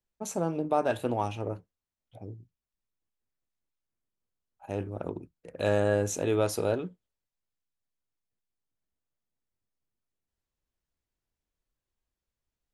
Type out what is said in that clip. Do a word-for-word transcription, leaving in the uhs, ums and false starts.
مثلا من بعد ألفين وعشرة. حلو. حلو أوي. آه، اسألي بقى سؤال.